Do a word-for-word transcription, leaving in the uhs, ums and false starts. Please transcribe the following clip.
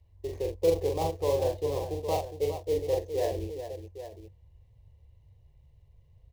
El sector que más población ocupa es el terciario.